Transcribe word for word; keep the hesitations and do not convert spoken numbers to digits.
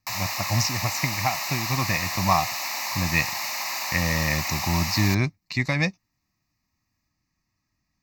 だったかもしれませんが、ということで、えっと、まあ、これで、えっと、ごじゅうきゅうかいめ